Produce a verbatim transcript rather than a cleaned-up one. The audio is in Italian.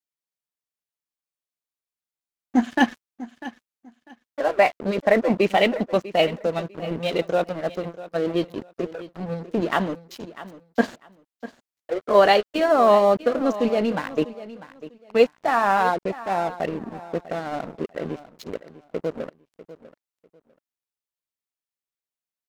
E vabbè, mi farebbe mi farebbe un po' senso mantenermi ritrovato nella tomba degli egizi, però, mhmm, fidiamoci. Allora, io torno sugli animali. Questa questa pari questa è difficile secondo me, secondo me.